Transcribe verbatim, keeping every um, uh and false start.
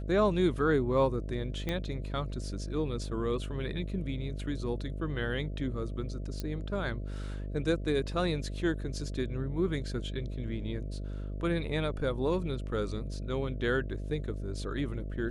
They all knew very well that the enchanting countess's illness arose from an inconvenience resulting from marrying two husbands at the same time, and that the Italian's cure consisted in removing such inconvenience. But in Anna Pavlovna's presence, no one dared to think of this or even appear